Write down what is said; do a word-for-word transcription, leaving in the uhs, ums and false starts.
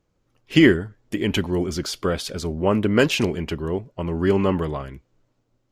Here, the integral is expressed as a one-dimensional integral on the real number line.